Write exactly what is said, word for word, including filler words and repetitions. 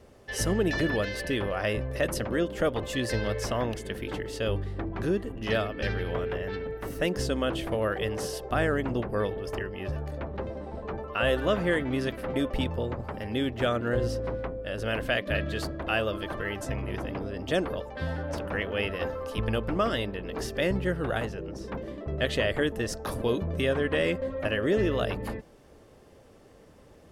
So many good ones, too. I had some real trouble choosing what songs to feature, so good job, everyone, and thanks so much for inspiring the world with your music. I love hearing music from new people and new genres. As a matter of fact, I just, I love experiencing new things in general. It's a great way to keep an open mind and expand your horizons. Actually, I heard this quote the other day that I really like.